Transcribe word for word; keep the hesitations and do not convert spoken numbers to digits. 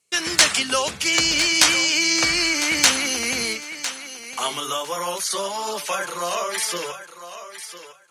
जिंदगी की I'm a lover also, fighter also.